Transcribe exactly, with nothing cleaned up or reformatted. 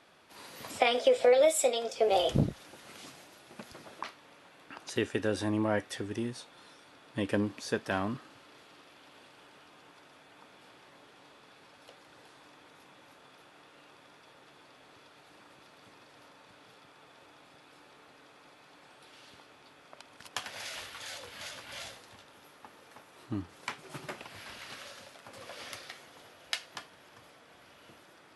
Thank you for listening to me. See if he does any more activities. Make him sit down. Hmm.